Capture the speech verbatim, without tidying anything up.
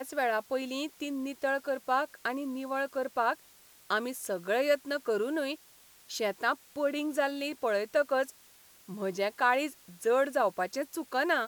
त्याच वेळा पयलीं ती नितळ करपाक आनी निवळ करपाक आमी सगळे यत्न करूनय शेतां पडींग जाल्लीं पळयतकच म्हजें काळीज जड जावपाचें चुकना.